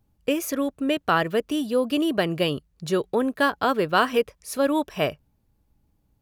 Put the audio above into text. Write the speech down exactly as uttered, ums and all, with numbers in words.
इस रूप में पार्वती योगिनी बन गईं, जो उनका अविवाहित स्वरूप है।